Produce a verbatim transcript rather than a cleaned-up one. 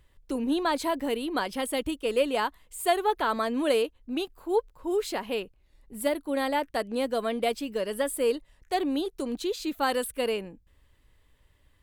तुम्ही माझ्या घरी माझ्यासाठी केलेल्या सर्व कामांमुळे मी खूप खूश आहे. जर कुणाला तज्ज्ञ गवंड्याची गरज असेल तर मी तुमची शिफारस करेन.